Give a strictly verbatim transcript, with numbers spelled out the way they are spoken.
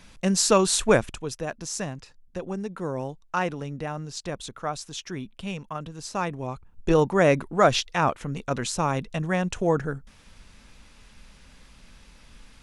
And so swift was that descent that when the girl, idling down the steps across the street, came onto the sidewalk, Bill Gregg rushed out from the other side and ran toward her.